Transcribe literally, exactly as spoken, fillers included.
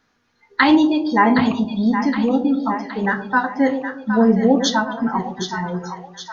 Einige kleinere Gebiete wurden auf benachbarte Woiwodschaften aufgeteilt.